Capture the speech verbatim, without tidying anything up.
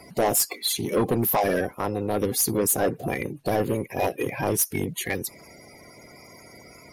At dusk, she opened fire on another suicide plane diving at a high-speed transport.